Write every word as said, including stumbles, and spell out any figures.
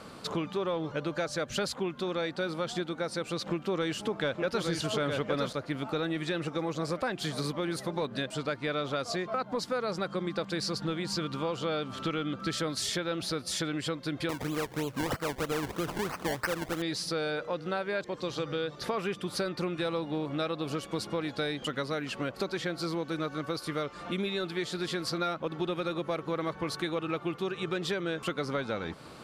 Z kulturą, edukacja przez kulturę i to jest właśnie edukacja przez kulturę i sztukę. Kulturę ja też nie słyszałem Chopina ja też... w takim wykonaniu, widziałem, że go można zatańczyć, to zupełnie swobodnie przy takiej aranżacji. Atmosfera znakomita w tej Sosnowicy, w dworze, w którym w tysiąc siedemset siedemdziesiątym piątym roku mieszkał Tadeusz Kościuszko. Chcemy to miejsce odnawiać po to, żeby tworzyć tu centrum dialogu narodów Rzeczpospolitej. Przekazaliśmy sto tysięcy złotych na ten festiwal i milion dwieście tysięcy na odbudowę tego parku w ramach Polskiego Ładu dla Kultury i będziemy przekazywać dalej.